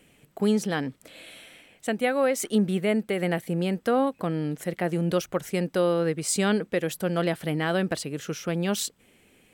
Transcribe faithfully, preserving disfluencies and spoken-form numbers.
Queensland. Santiago es invidente de nacimiento, con cerca de un dos por ciento de visión, pero esto no le ha frenado en perseguir sus sueños